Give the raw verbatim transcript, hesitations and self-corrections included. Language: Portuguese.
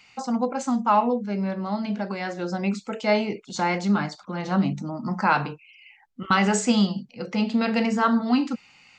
eu não vou para São Paulo ver meu irmão, nem para Goiás ver os amigos, porque aí já é demais pro planejamento, não, não cabe. Mas assim, eu tenho que me organizar muito